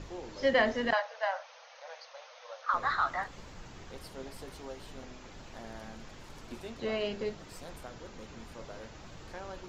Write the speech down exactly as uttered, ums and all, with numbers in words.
是的，是的，是的。好的，好的。对对。